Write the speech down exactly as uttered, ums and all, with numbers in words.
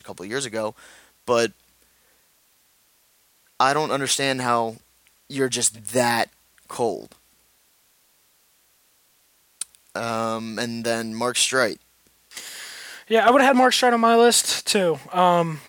a couple of years ago, but I don't understand how you're just that cold. Um, and then Mark Streit. Yeah, I would have had Mark Streit on my list too. Um,